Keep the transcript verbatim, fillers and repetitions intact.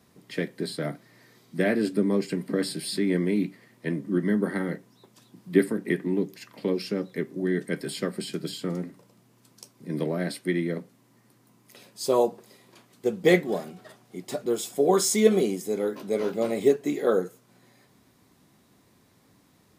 Check this out. That is the most impressive C M E, and remember how different it looks close up at where at the surface of the sun in the last video. So the big one, he t there's four C M Es that are that are going to hit the Earth.